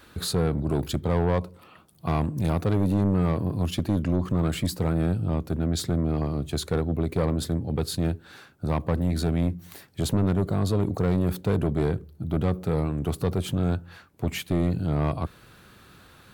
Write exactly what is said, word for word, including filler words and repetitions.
jak se budou připravovat. A já tady vidím určitý dluh na naší straně, a teď nemyslím České republiky, ale myslím obecně západních zemí, že jsme nedokázali Ukrajině v té době dodat dostatečné počty a